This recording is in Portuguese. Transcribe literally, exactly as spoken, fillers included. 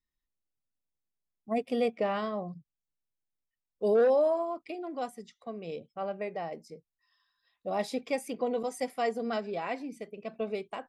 Ai, que legal. Ô, quem não gosta de comer? Fala a verdade. Eu acho que assim, quando você faz uma viagem, você tem que aproveitar